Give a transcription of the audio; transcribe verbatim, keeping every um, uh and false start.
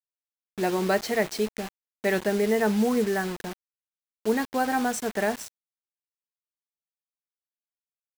La bombacha era chica, pero también era muy blanca. Una cuadra más atrás